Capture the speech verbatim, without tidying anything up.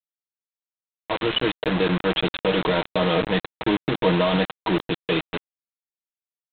Publishers can then purchase photographs on an exclusive or non-exclusive basis.